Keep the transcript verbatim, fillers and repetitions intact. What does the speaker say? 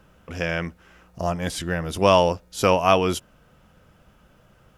him on Instagram as well. So I was